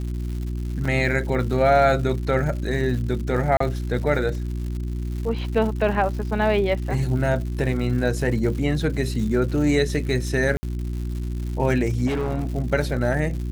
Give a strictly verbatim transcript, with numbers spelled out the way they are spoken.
Me recordó a Doctor, eh, Doctor House, ¿te acuerdas? Uy, Doctor House es una belleza. Es una tremenda serie. Yo pienso que si yo tuviese que ser o elegir un, un personaje,